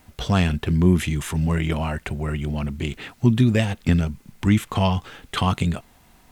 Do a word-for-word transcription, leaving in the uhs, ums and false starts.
plan to move you from where you are to where you want to be. We'll do that in a brief call, talking